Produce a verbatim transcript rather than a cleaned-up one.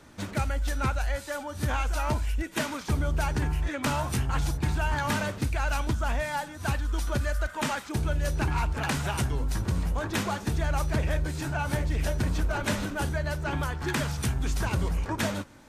Praticamente nada em termos de razão, em termos de humildade, irmão. Acho que já é hora de encararmos a realidade do planeta como um planeta atrasado, onde quase geral cai repetidamente, repetidamente nas velhas armadilhas do Estado. O velho